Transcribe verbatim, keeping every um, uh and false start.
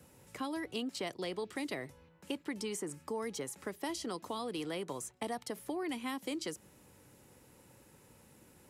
Color Inkjet Label Printer. It produces gorgeous, professional quality labels at up to four and a half inches